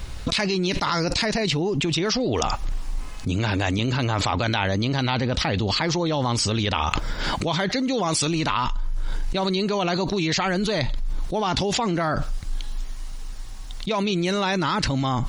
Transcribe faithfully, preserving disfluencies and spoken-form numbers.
才给你打个台台球就结束了。您看看，您看看法官大人，您看他这个态度，还说要往死里打，我还真就往死里打。要不您给我来个故意杀人罪，我把头放这儿，要命您来拿成吗？